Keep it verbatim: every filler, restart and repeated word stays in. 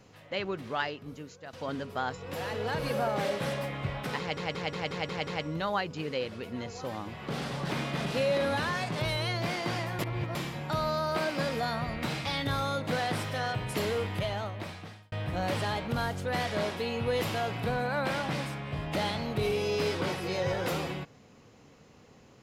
They would write and do stuff on the bus. I love you, boys. I had had had had had had had no idea they had written this song. Here I am, all alone and all dressed up to kill. 'Cause I'd much rather be with the girls than be with you.